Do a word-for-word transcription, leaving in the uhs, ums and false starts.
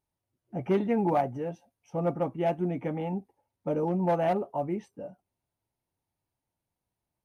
Aquests llenguatges són apropiats únicament per a un model o vista.